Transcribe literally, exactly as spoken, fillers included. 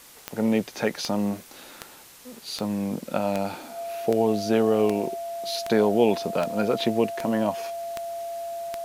We're going to need to take some some uh, four zero steel wool to that, and there's actually wood coming off